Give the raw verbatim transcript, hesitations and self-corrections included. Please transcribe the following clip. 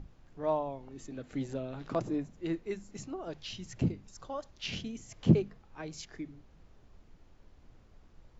Wrong. It's in the freezer cause it's it, it's it's not a cheesecake. It's called cheesecake ice cream.